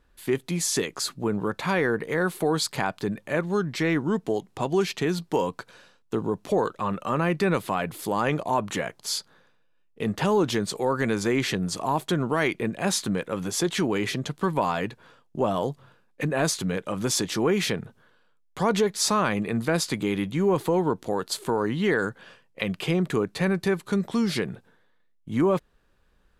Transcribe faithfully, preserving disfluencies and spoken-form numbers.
fifty-six when retired Air Force Captain Edward J. Ruppelt published his book, The Report on Unidentified Flying Objects. Intelligence organizations often write an estimate of the situation to provide, well, an estimate of the situation. Project Sign investigated U F O reports for a year and came to a tentative conclusion. U F